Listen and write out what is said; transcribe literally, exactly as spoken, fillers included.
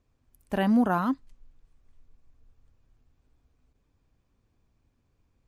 Tremura.